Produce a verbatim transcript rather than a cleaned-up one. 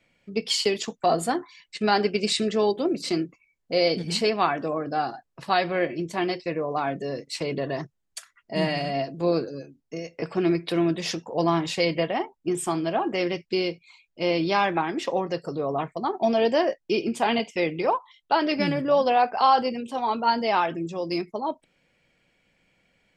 bir kişileri çok fazla. Şimdi ben de bilişimci olduğum için Hı e, hı. şey vardı orada, fiber internet veriyorlardı şeylere. Hı hı. E, bu e, ekonomik durumu düşük olan şeylere, insanlara devlet bir e, yer vermiş, orada kalıyorlar falan. Onlara da e, internet veriliyor. Ben de Hı gönüllü hı. olarak aa dedim tamam ben de yardımcı olayım falan.